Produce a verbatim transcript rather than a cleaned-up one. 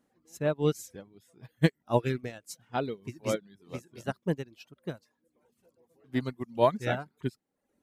Servus, Servus. Aurel Merz. Hallo, Wie, freut mich wie, sowas. wie, wie sagt man denn in Stuttgart? Wie man guten Morgen sagt? Ja. Grüß,